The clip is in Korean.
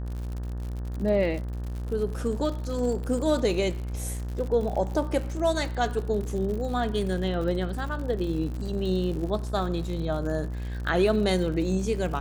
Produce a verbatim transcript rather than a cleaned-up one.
네. 그래서 그것도 그거 되게 조금 어떻게 풀어낼까 조금 궁금하기는 해요. 왜냐면 사람들이 이미 로버트 다우니 주니어는 아이언맨으로 인식을